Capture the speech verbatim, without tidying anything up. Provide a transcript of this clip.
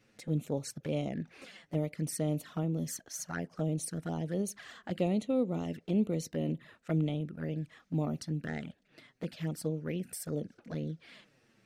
to enforce the ban. There are concerns homeless cyclone survivors are going to arrive in Brisbane from neighbouring Moreton Bay. The council recently